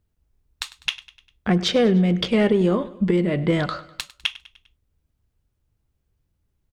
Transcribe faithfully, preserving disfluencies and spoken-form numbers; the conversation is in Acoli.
Acel med ki aryo bedo adek.